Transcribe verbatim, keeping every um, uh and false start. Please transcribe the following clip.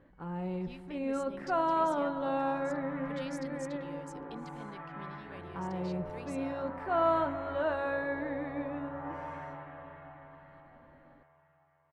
I You've been listening to a three C R podcast, produced in the studios of independent community radio station three C R.